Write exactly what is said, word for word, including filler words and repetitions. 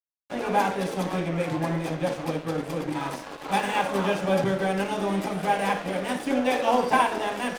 Thing about this, I'm thinking maybe one of the Industrial White Birds would be nice. Got an after Industrial White Bird, and another one comes right after it. And that's soon there's the whole time of that match.